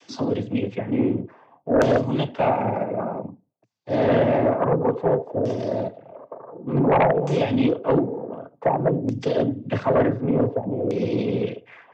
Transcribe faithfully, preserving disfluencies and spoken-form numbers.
صواريخ يعني هناك روبوتات يعني أو تعمل بخوارزميات يعني